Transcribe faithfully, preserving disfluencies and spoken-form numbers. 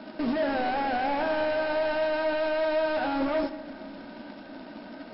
جاء